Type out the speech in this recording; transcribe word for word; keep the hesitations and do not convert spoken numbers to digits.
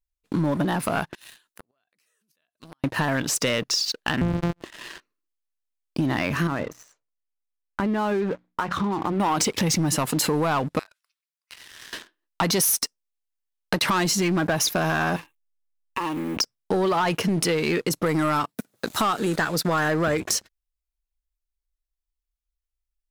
more than ever the work that my parents did, and you know how it's. I know I can't. I'm not articulating myself at all well, but I just I try to do my best for her, and all I can do is bring her up. Partly that was why I wrote